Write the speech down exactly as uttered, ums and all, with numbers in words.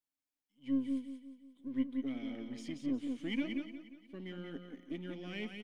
you've re- uh, received more freedom from your in your life,